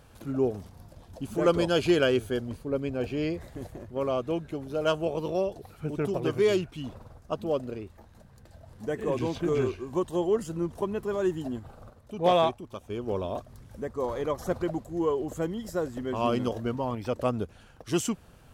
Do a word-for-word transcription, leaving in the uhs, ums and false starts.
plus long. Il faut l'aménager la F M, il faut l'aménager. Voilà, donc vous allez avoir droit au tour de V I P. À toi André. D'accord, donc euh, votre rôle c'est de nous promener à travers les vignes. Tout voilà. à fait, tout à fait, voilà. D'accord, et alors ça plaît beaucoup euh, aux familles ça, j'imagine? Ah, énormément, ils attendent. Je soupe.